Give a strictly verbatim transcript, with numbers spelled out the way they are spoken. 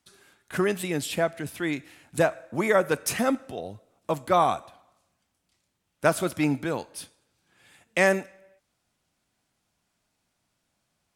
Corinthians chapter three that we are the temple of God. That's what's being built. And